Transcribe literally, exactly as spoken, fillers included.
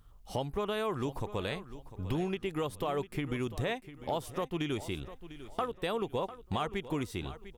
সম্প্ৰদায়ৰ লোকসকলে দুৰ্নীতিগ্ৰস্ত আৰক্ষীৰ বিৰুদ্ধে অস্ত্ৰ তুলি লৈছিল আৰু তেওঁলোকক মাৰপিট কৰিছিল।